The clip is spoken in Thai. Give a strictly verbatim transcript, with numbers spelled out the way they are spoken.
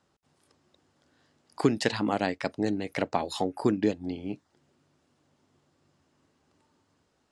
คุณจะทำอะไรกับเงินในกระเป๋าของคุณเดือนนี้